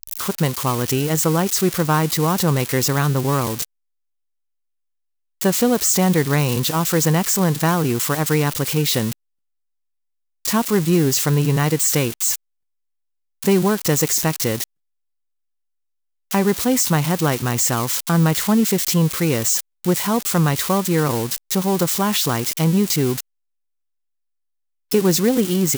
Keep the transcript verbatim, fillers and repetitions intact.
equipment quality as the lights we provide to automakers around the world. The Philips standard range offers an excellent value for every application. Top reviews from the United States. They worked as expected. I replaced my headlight myself, on my twenty fifteen Prius, with help from my twelve-year-old, to hold a flashlight and YouTube. It was really easy.